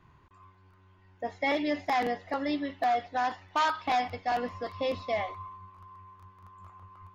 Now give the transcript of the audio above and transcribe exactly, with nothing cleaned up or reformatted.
The state reserve is commonly referred to as Parkhead because of its location.